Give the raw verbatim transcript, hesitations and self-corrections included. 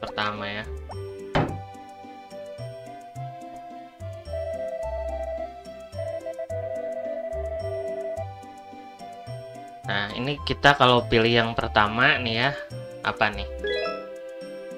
pertama ya. Nah, ini kita kalau pilih yang pertama nih ya, apa nih?